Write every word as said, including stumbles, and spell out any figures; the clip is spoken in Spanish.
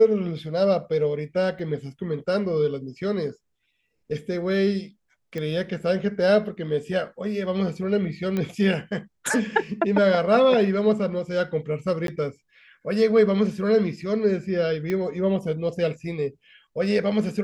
lo relacionaba, pero ahorita que me estás comentando de las misiones, este güey creía que estaba en G T A porque me decía, oye, vamos a hacer una misión, me decía, y me agarraba y íbamos a, no sé, a comprar sabritas. Oye, güey, vamos a hacer una misión, me decía, y vivo- íbamos a, no sé, al cine. Oye, vamos a hacer